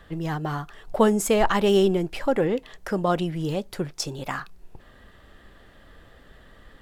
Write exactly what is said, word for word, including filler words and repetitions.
말미암아 권세 아래에 있는 표를 그 머리 위에 둘지니라.